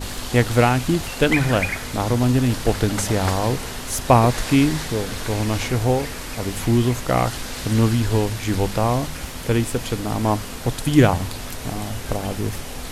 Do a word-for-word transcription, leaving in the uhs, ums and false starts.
jak vrátit tenhle nahromaděný potenciál zpátky do toho našeho, tady v úzovkách, nového života, který se před náma otvírá právě v